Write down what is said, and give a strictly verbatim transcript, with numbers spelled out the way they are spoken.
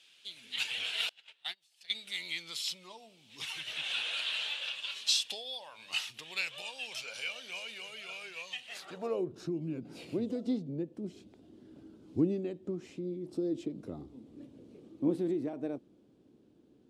I'm thinking in the snow. Storm. To bude bouře. Jo, jo, jo, jo, jo. Ty budou čumět. Oni totiž netuší. Oni netuší, co je čeká. Musím říct, já teda